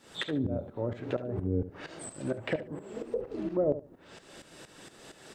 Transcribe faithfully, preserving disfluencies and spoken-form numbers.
clean that twice a day. Yeah. And I kept, well,